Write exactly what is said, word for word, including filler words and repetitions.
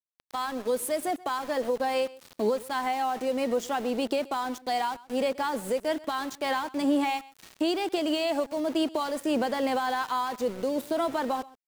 खान गुस्से से पागल हो गए। गुस्सा है ऑडियो में बुशरा बीबी के पांच कैरात हीरे का जिक्र पांच कैरात नहीं है। हीरे के लिए हुकूमती पॉलिसी बदलने वाला आज दूसरों पर बहुत